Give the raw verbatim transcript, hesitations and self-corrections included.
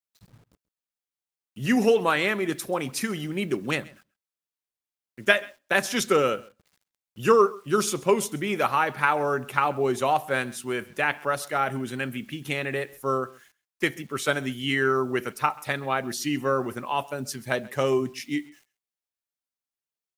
You hold Miami to twenty-two, you need to win. Like that, that's just a, you're, you're supposed to be the high-powered Cowboys offense with Dak Prescott, who was an M V P candidate for fifty percent of the year, with a top ten wide receiver, with an offensive head coach. You,